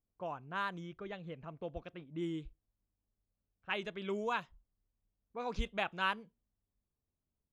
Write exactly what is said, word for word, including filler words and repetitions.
ก่อนหน้านี้ก็ยังเห็นทำตัวปกติดีใครจะไปรู้อะว่าเขาคิดแบบนั้น